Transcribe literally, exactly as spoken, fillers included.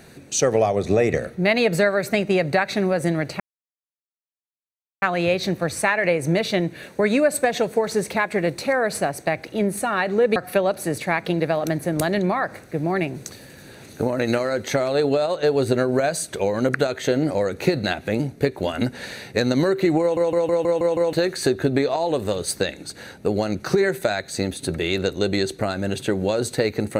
several hours later. Many observers think the abduction was in retaliation for Saturday's mission, where U S Special Forces captured a terror suspect inside Libya. Mark Phillips is tracking developments in London. Mark, good morning. Good morning, Nora. Charlie. Well, it was an arrest or an abduction or a kidnapping. Pick one. In the murky world, world, world, world, world, world, world, it could be all of those things. The one clear fact seems to be that Libya's prime minister was taken from